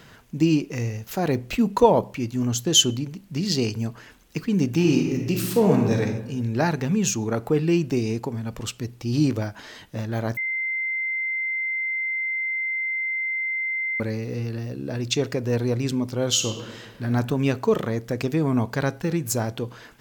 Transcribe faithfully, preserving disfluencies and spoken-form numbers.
di eh, fare più copie di uno stesso di- disegno e quindi di diffondere in larga misura quelle idee come la prospettiva, eh, la razionalità, la ricerca del realismo attraverso l'anatomia corretta, che avevano caratterizzato